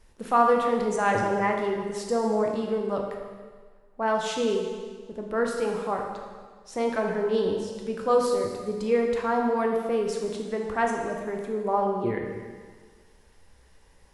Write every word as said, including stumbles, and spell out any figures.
The father turned his eyes on Maggie with a still more eager look, while she, with a bursting heart, sank on her knees to be closer to the dear time-worn face which had been present with her through long years.